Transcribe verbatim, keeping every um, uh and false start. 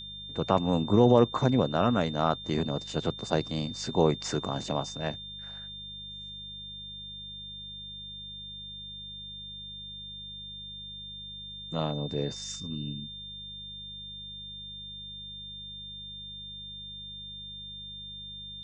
と、多分グローバル化にはならないなっていうのは私はちょっと最近すごい痛感してますね。なのです。うん。